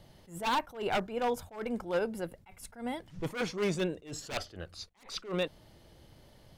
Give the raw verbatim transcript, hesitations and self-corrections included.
Exactly. Are beetles hoarding globes of excrement? The first reason is sustenance. Excrement